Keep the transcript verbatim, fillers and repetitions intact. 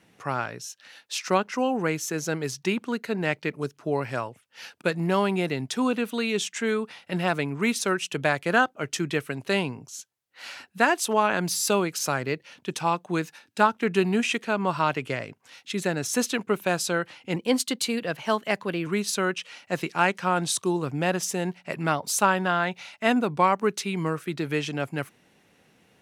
Prize. Structural racism is deeply connected with poor health, but knowing it intuitively is true and having research to back it up are two different things. That's why I'm so excited to talk with Doctor Danushika Mohadeghe. She's an assistant professor in Institute of Health Equity Research at the Icahn School of Medicine at Mount Sinai and the Barbara T. Murphy Division of Nephrology.